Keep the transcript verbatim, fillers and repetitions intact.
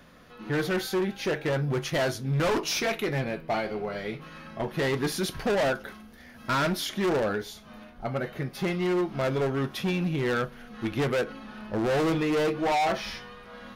Here's our city chicken, which has no chicken in it, by the way. Okay, this is pork on skewers. I'm going to continue my little routine here. We give it a roll in the egg wash.